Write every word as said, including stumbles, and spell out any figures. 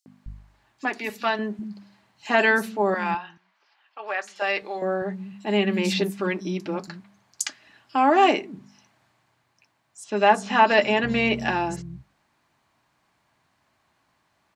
Might be a fun header for a, a website or an animation for an ebook. All right. So that's how to animate uh,